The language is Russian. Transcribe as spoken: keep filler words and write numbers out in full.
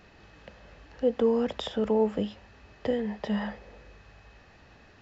эдуард суровый тнт